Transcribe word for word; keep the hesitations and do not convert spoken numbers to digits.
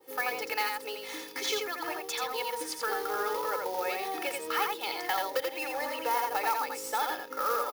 frantic and asked me, could you real quick tell me if this is for a girl or a boy? Because I can't tell, but it'd be really bad if I got my son a girl.